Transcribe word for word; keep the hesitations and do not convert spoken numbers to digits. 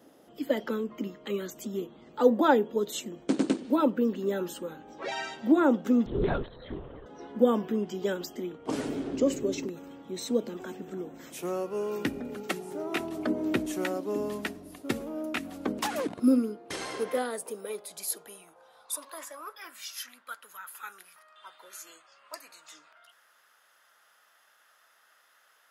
If I count three and you are still here, I'll go and report you. Go and bring the yams one. Go and bring the yams. Go and bring the yams three. Just watch me. You see what I'm capable of. Trouble. Trouble. Mommy, your dad has the mind to disobey you. Sometimes I wonder if it's truly part of our family. Agozie, what did you do?